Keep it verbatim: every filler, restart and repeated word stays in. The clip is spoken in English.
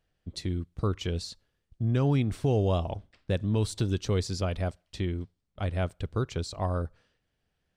to purchase, knowing full well that most of the choices I'd have to I'd have to purchase are